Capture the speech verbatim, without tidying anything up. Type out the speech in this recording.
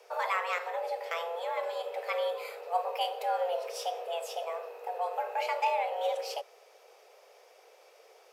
ফলে আমি এখনো কিছু খাইনিও, আমি একটুখানি গপুকে একটু মিল্কশেক দিয়েছিলাম। তো গপুর প্রসাদের ওই মিল্কশেক